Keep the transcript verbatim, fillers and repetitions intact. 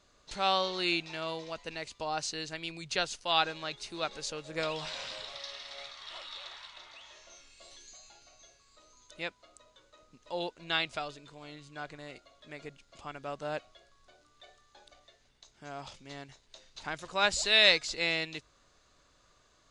probably know what the next boss is. I mean, we just fought him like two episodes ago. Yep. Oh, nine thousand coins. Not gonna make a pun about that. Oh, man. Time for class six, and